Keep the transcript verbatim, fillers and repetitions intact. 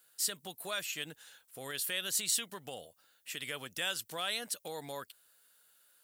Simple question for his fantasy Super Bowl. Should he go with Dez Bryant or Mark?